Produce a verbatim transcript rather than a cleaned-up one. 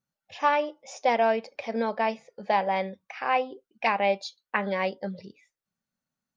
Rhai, steroid, cefnogaeth, felen, cau, garej, angau ymhlith.